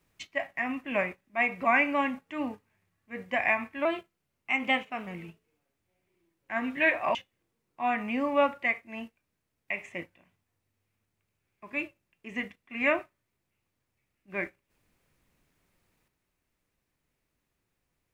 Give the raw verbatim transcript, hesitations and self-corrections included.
the employee by going on tour with the employee and their family. Employee or new work technique, et cetera. Okay, is it clear? Good.